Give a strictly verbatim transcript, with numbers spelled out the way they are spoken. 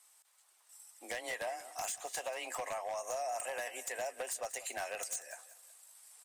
Gainera, askoz eraginkorragoa da harrera egitera beltz batekin agertzea.